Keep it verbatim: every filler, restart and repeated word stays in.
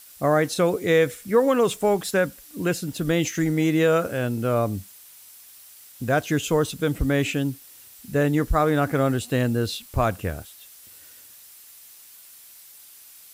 All right, so if you're one of those folks that listen to mainstream media and um, that's your source of information, then you're probably not going to understand this podcast.